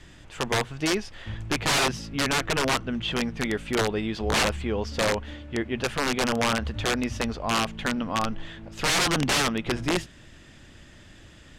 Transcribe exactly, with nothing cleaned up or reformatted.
for both of these, because you're not going to want them chewing through your fuel. They use a lot of fuel, so you're, you're definitely going to want to turn these things off, turn them on, throttle them down, because these